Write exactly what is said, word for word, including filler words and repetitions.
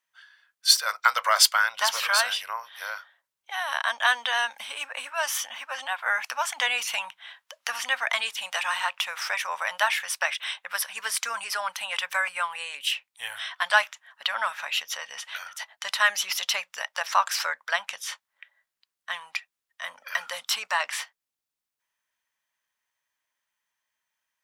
and the brass band. That's as well, right. As, you know, yeah. Yeah, and and um, he he was he was never there wasn't anything there was never anything that I had to fret over in that respect. It was he was doing his own thing at a very young age. Yeah. And like I don't know if I should say this. Yeah. The, the times he used to take the, the Foxford blankets, and and yeah. and the tea bags.